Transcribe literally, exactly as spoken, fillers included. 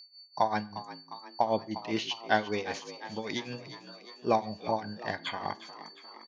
on all British Airways Boeing Longhorn aircraft.